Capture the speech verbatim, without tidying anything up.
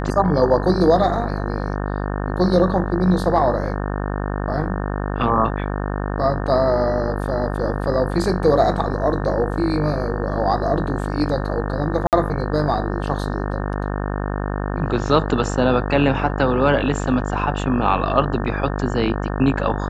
سهلة، هو كل ورقة يعني كل رقم فيه منه سبع ورقات، فاهم؟ اه. فانت ف... ف... فلو في ست ورقات على الارض، او في او على الارض وفي ايدك او الكلام ده، فاعرف ان الباقي مع الشخص اللي قدامك. بالظبط، بس انا بتكلم حتى والورق لسه ما اتسحبش من على الارض، بيحط زي تكنيك او